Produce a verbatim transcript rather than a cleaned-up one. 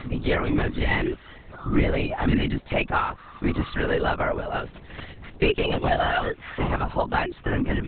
Guillermo Jen. Really, I mean, they just take off. We just really love our willows. Speaking of willows, I have a whole bunch that I'm going to